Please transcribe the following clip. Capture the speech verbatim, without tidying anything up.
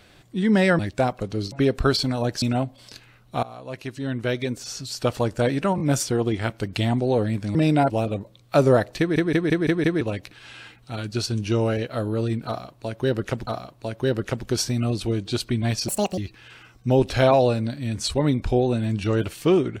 You may or like that, but there's be a person that likes, you know, uh, like if you're in Vegas, stuff like that, you don't necessarily have to gamble or anything. You may not have a lot of other activity, like uh, just enjoy a really, uh, like we have a couple, uh, like we have a couple casinos where it'd just be nice to stay at the motel and, and swimming pool and enjoy the food.